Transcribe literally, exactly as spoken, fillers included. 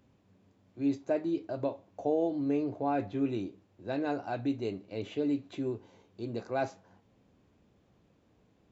we studied about Koh Mui Hiang Julie Zainal Abidin and Shirley Chew in the class